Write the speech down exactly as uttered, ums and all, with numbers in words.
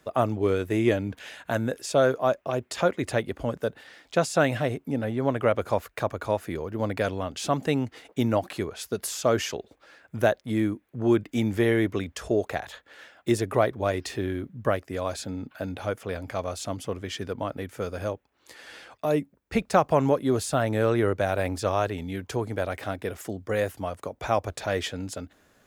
unworthy. And and so I, I totally take your point that just saying, hey, you know, you want to grab a cof- cup of coffee or do you want to go to lunch, something innocuous that's social that you would invariably talk at is a great way to break the ice and, and hopefully uncover some sort of issue that might need further help. I picked up on what you were saying earlier about anxiety, and you were talking about I can't get a full breath, I've got palpitations, and